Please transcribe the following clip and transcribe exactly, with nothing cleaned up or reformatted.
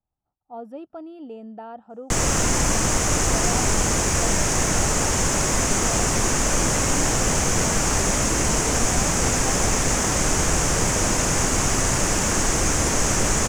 अझै पनि लेनदारहरू